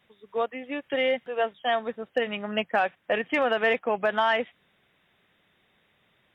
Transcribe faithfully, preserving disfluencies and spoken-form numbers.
zgodaj zjutraj, tudi da začnemo v bistvu s treningom nekako, recimo, da bi rekel ob enajst.